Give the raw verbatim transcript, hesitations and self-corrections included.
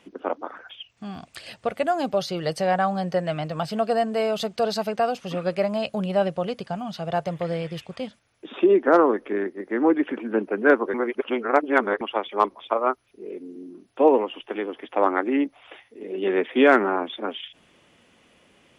empezar a pagalas. Mm. Por que non é posible chegar a un entendemento? Imagino que dende os sectores afectados, pois o que queren é unidade política, non? Se haberá tempo de discutir. Sí, claro, que, que, que é moi difícil de entender, porque me dixo en Granja, me vemos a semana pasada, eh, todos os hosteleros que estaban ali, eh, lle decían as, as